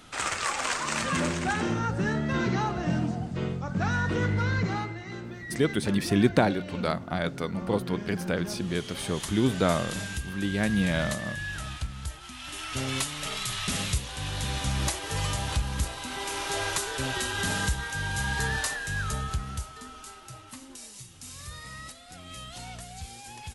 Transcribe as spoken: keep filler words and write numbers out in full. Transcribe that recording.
То есть они все летали туда, а это, ну, просто вот представить себе это все. Плюс, да, влияние...